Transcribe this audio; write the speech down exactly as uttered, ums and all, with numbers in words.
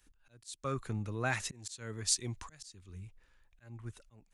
had spoken the Latin service impressively and with umph.